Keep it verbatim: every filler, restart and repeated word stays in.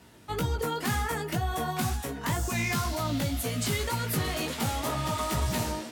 路途坎坷，爱会让我们坚持到最后。